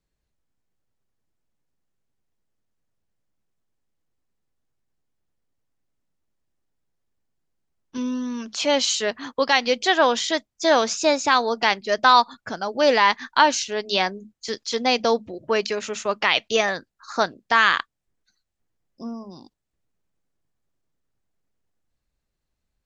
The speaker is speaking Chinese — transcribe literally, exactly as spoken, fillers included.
嗯，确实，我感觉这种事，这种现象，我感觉到可能未来二十年之之内都不会，就是说改变很大。嗯。